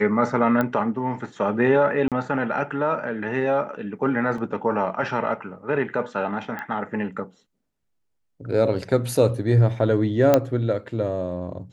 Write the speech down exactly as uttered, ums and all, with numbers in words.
مثلا انتوا عندهم في السعودية ايه مثلا الأكلة اللي هي اللي كل الناس بتاكلها، أشهر أكلة غير الكبسة يعني عشان احنا عارفين الكبسة؟ غير الكبسة تبيها حلويات ولا أكلات؟